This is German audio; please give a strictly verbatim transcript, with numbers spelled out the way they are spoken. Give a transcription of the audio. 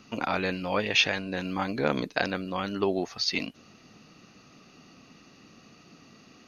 alle neu erscheinenden Manga mit einem neuen Logo versehen.